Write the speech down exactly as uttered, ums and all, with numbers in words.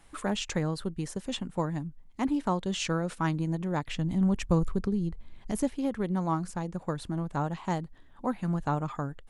Fresh trails would be sufficient for him, and he felt as sure of finding the direction in which both would lead as if he had ridden alongside the horseman without a head or him without a heart.